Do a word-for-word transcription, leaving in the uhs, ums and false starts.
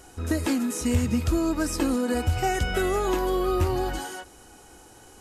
इनसे भी खूबसूरत है तू।